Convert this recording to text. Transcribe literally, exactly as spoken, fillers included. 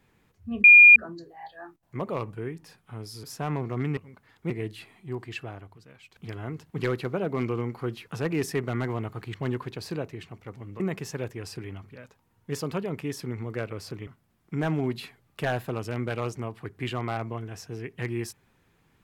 Mit gondol erről? Maga a böjt, az számomra mindig, mindig egy jó kis várakozást jelent. Ugye, hogyha belegondolunk, hogy az egész évben megvannak a kis, mondjuk, hogyha születésnapra gondol, mindenki szereti a szülinapját. Viszont hogyan készülünk magára a szülin? Nem úgy kell fel az ember aznap, hogy pizsamában lesz az egész.